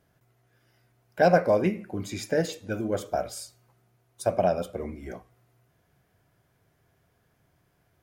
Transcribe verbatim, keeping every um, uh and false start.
Cada codi consisteix de dues parts, separades per un guió.